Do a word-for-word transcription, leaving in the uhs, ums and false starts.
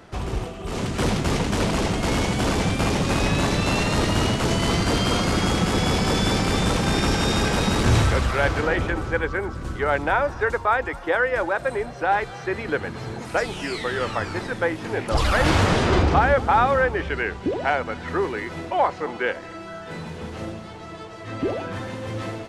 Congratulations, citizens. You are now certified to carry a weapon inside city limits. Thank you for your participation in the French Firepower Initiative. Have a truly awesome day.